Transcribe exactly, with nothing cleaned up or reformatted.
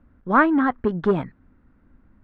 Why not begin?